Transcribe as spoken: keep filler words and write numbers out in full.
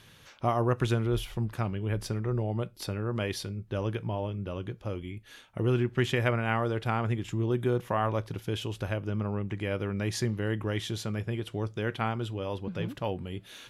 Uh, our representatives from coming, we had Senator Norment, Senator Mason, Delegate Mullen, Delegate Pogge. I really do appreciate having an hour of their time. I think it's really good for our elected officials to have them in a room together, and they seem very gracious, and they think it's worth their time as well, as what mm-hmm. they've told me.